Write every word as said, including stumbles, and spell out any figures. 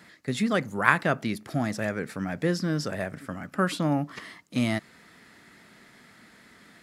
because you like rack up these points. I have it for my business. I have it for my personal. And